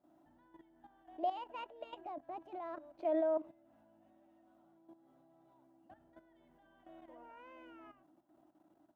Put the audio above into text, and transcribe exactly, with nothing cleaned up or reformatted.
मेरे साथ मेरे घर पर चलो। चलो